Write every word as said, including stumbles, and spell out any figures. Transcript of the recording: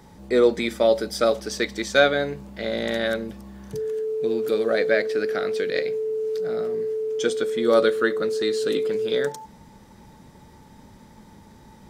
it'll default itself to sixty-seven, and we'll go right back to the concert A. Um, just a few other frequencies so you can hear.